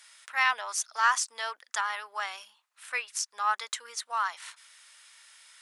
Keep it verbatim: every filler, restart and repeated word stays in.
Brownell's last note died away. Fritz nodded to his wife.